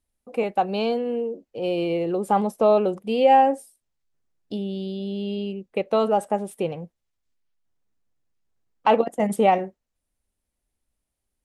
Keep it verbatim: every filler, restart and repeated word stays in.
que también eh, lo usamos todos los días y que todas las casas tienen. Algo esencial.